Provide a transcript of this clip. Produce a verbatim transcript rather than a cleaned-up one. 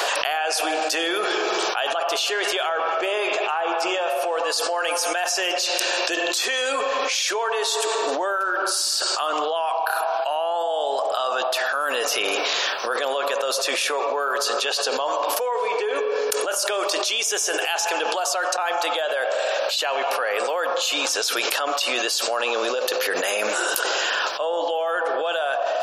As we do, I'd like to share with you our big idea for this morning's message. The two shortest words unlock all of eternity. We're going to look at those two short words in just a moment. Before we do, let's go to Jesus and ask him to bless our time together. Shall we pray? Lord Jesus, we come to you this morning and we lift up your name. Oh Lord, what a